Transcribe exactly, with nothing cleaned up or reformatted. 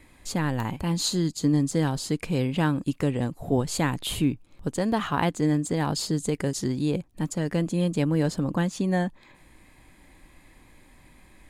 下来，但是职能治疗师可以让一个人活下去。我真的好爱职能治疗师这个职业。那这个跟今天节目有什么关系呢？